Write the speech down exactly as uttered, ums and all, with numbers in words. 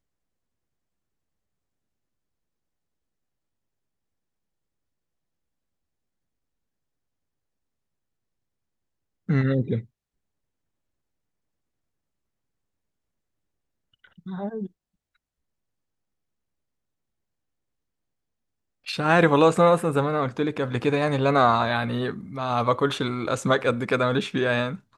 ممكن. مش عارف والله، اصلا اصلا زي ما انا قلت لك قبل كده يعني، اللي انا يعني ما باكلش الاسماك قد كده، ماليش فيها يعني.